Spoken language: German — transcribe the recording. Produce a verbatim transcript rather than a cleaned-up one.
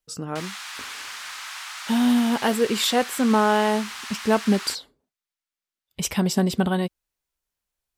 haben? Also ich schätze mal, ich glaube mit, ich kann mich noch nicht mal dran erinnern,